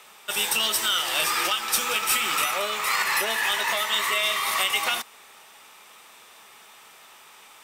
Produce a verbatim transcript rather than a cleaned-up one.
Be close now as one, two, and three. They're all both on the corners there, and they come.